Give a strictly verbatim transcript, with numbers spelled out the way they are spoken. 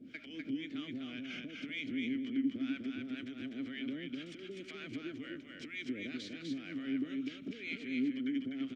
Three, three, three, five, five, five, five, five, five, five, five, three, three, that's that's five, three, three,